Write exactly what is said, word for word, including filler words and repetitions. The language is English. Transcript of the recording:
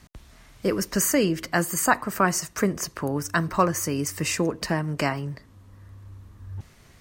It was perceived as the sacrifice of principles and policies for short-term gain.